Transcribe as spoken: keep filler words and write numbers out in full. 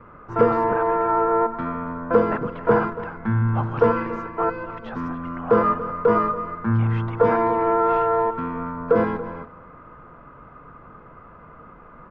Zero spravedlivý. Nebuď pravda, hovorili sme o ní v čase minulém. Je vždy pravdivý.